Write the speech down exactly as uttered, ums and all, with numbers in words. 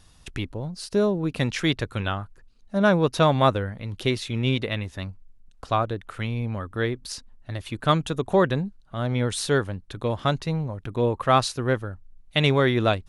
people. Still, we can treat a kunak, and I will tell Mother in case you need anything, clotted cream or grapes, and if you come to the cordon, I'm your servant to go hunting or to go across the river, anywhere you like.